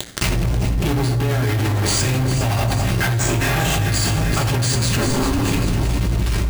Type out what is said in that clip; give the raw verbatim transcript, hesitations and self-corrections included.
It was buried in the same thought as the ashes of his sister Lily.